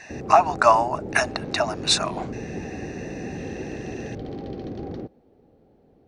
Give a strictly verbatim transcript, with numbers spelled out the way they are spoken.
I will go and tell him so.